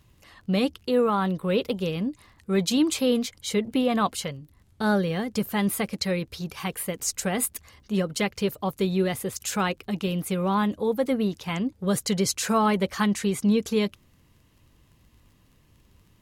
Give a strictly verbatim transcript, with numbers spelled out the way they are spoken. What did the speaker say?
Make Iran great again, regime change should be an option. Earlier, Defense Secretary Pete Hegseth stressed the objective of the U S's strike against Iran over the weekend was to destroy the country's nuclear